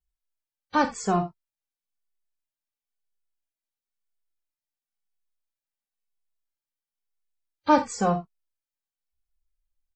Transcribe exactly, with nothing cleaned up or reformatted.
Pazzo. Pazzo.